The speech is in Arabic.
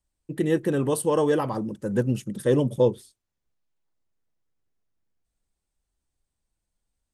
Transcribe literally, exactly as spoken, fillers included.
ممكن يركن الباص ورا ويلعب على المرتدات، مش متخيلهم خالص.